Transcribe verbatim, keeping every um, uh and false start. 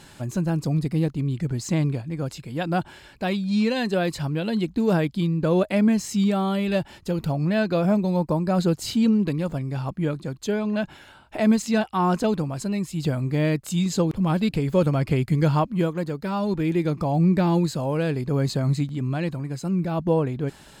生產總值嘅一點二個 percent 嘅，呢個係其一啦。第二咧就係尋日咧，亦都係見到 M S C I 咧就同呢一個香港個港交所簽訂一份嘅合約，就將咧 M S C I 亞洲同埋新興市場嘅指數同埋一啲期貨同埋期權嘅合約咧，就交俾呢個港交所咧嚟到去上市，而唔係你同呢個新加坡嚟到。